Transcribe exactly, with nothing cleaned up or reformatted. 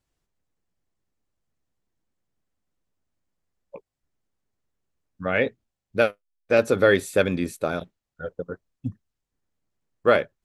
Right? That that's a very seventies style crossover. Right.